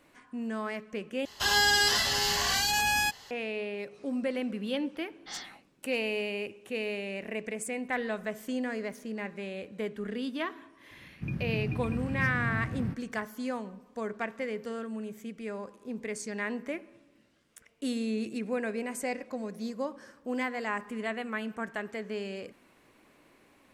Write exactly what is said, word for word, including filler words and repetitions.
No es pequeño. Eh, un Belén viviente que, que representan los vecinos y vecinas de, de Turrilla, eh, con una implicación por parte de todo el municipio impresionante. Y, y bueno, viene a ser, como digo, una de las actividades más importantes de